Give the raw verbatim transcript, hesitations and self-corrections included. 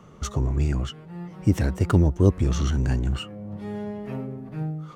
como míos y traté como propios sus engaños.